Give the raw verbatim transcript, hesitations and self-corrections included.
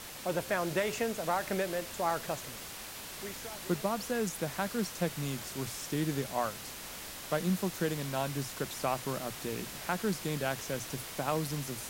are the foundations of our commitment to our customers. But Bob says the hackers' techniques were state-of-the-art. By infiltrating a nondescript software update, hackers gained access to thousands of